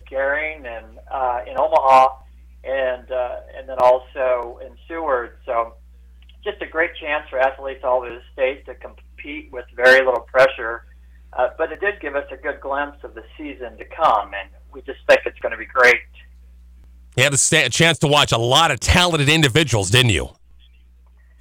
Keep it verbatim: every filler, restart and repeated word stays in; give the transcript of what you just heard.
Gering and uh, in Omaha, and uh, and then also in Seward. So just a great chance for athletes all over the state to compete with very little pressure. Uh, but it did give us a good glimpse of the season to come, and we just think it's going to be great. You had a chance to watch a lot of talented individuals, didn't you?